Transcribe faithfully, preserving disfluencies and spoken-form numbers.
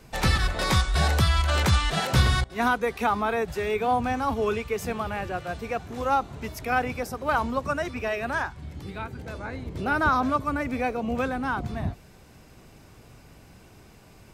यहाँ देखे हमारे जयगांव में ना होली कैसे मनाया जाता है, ठीक है, पूरा पिचकारी के साथ। वो हम लोग को नहीं भिगाएगा ना? भिगा सकता है भाई। ना ना हम लोग को नहीं भिगाएगा, मोबाइल है ना हाथ में।